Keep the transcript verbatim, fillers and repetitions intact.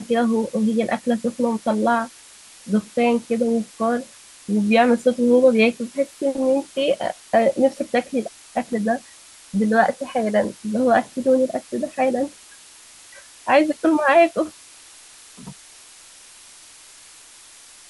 كده وهو- وهي الأكلة سخنة ومطلعة دخان كده وبخار وبيعمل صوت وهو بياكل، تحسي إن انتي آه، نفسك تاكلي الأكل ده دلوقتي حالا، اللي هو أكلوني الأكل ده حالا، عايزة أكل معاكم.